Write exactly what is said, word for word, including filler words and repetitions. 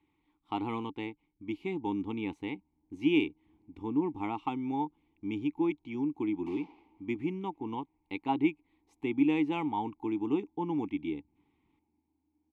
সাধাৰণতে বিশেষ বন্ধনী আছে যিয়ে ধনুৰ ভাৰসাম্য মিহিকৈ টিউন কৰিবলৈ বিভিন্ন কোণত একাধিক ষ্টেবিলাইজাৰ মাউণ্ট কৰিবলৈ অনুমতি দিয়ে।